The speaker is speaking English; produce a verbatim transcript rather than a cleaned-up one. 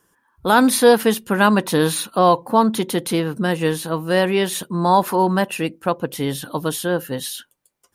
Land surface parameters are quantitative measures of various morphometric properties of a surface.